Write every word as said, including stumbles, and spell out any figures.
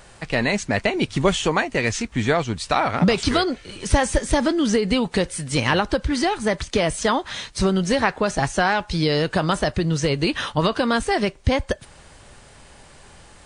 Canin ce matin, mais qui va sûrement intéresser plusieurs auditeurs. Hein, ben, qui que... va, ça, ça, ça va nous aider au quotidien. Alors, tu as plusieurs applications. Tu vas nous dire à quoi ça sert puis euh, comment ça peut nous aider. On va commencer avec Pet